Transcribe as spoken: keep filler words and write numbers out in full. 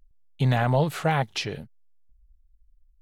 Enamel fracture.